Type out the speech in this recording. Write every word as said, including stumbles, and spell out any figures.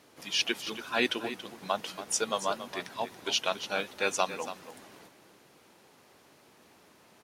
die Stiftung Heidrun und Manfred Zimmermann den Hauptbestandteil der Sammlung.